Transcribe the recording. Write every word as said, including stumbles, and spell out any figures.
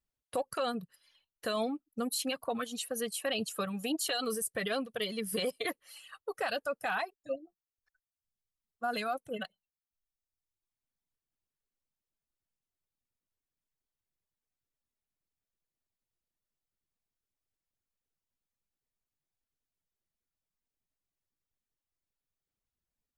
tocando. Então, não tinha como a gente fazer diferente. Foram vinte anos esperando para ele ver o cara tocar, então valeu a pena.